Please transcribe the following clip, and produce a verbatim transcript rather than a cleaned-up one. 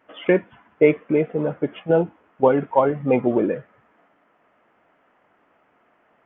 Strips take place in a fictional world called Megoville.